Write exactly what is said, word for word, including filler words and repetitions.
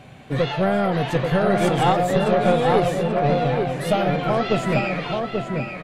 It's a crown, it's a curse, it's a sign of accomplishment.